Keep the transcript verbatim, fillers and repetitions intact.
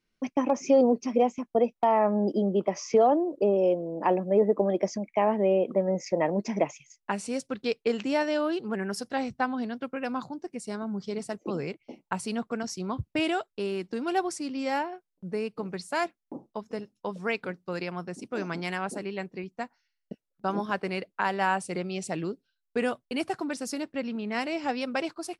¿Cómo estás, Rocío? Y muchas gracias por esta um, invitación eh, a los medios de comunicación que acabas de, de mencionar. Muchas gracias. Así es, porque el día de hoy, bueno, nosotras estamos en otro programa juntas que se llama Mujeres al Poder, sí. Así nos conocimos, pero eh, tuvimos la posibilidad de conversar off, the, off record, podríamos decir, porque mañana va a salir la entrevista, vamos a tener a la Seremi de Salud, pero en estas conversaciones preliminares habían varias cosas